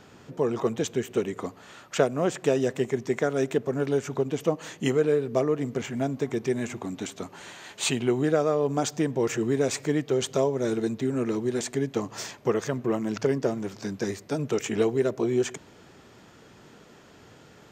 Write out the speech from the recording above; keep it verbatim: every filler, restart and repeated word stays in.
por el contexto histórico. O sea, no es que haya que criticarla, hay que ponerle su contexto y ver el valor impresionante que tiene su contexto. Si le hubiera dado más tiempo, si hubiera escrito esta obra del veintiuno, la hubiera escrito, por ejemplo, en el treinta o en el treinta y tantos, si la hubiera podido escribir,